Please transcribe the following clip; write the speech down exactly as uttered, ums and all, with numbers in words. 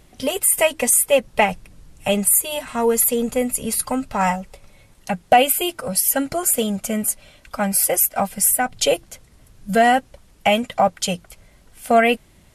Let's take a step back and see how a sentence is compiled. A basic or simple sentence consists of a subject, verb, and object. For example,